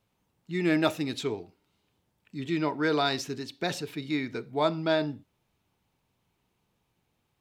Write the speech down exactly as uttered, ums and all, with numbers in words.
You know nothing at all. You do not realize that it's better for you that one man